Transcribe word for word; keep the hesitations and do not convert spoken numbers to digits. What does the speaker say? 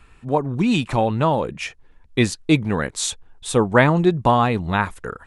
What we call knowledge is ignorance surrounded by laughter.